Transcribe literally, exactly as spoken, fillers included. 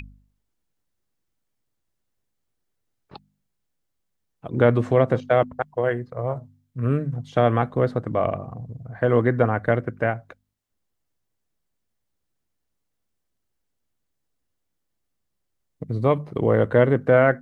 جاد فور هتشتغل معاك كويس، اه. امم هتشتغل معاك كويس وهتبقى حلوة جدا على الكارت بتاعك. بالظبط، والكارت بتاعك